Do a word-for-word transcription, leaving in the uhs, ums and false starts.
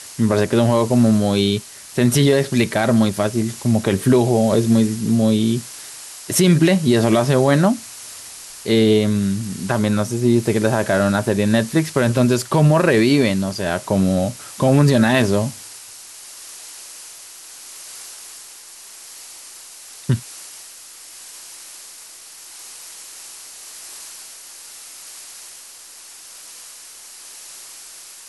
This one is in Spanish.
Me parece que es un juego como muy sencillo de explicar, muy fácil, como que el flujo es muy, muy simple y eso lo hace bueno. Eh, también no sé si viste que le sacaron una serie en Netflix, pero entonces, ¿cómo reviven? O sea, ¿cómo, cómo funciona eso?